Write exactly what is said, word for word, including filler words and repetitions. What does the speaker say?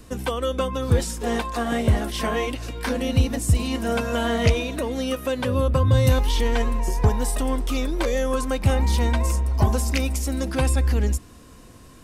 Thought about the risks that I have tried, couldn't even see the light. Only if I knew about my options. When the storm came, where was my conscience? All the snakes in the grass I couldn't